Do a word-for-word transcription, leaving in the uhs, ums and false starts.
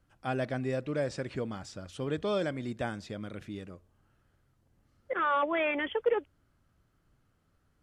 a la candidatura de Sergio Massa, sobre todo de la militancia me refiero. No, bueno, yo creo que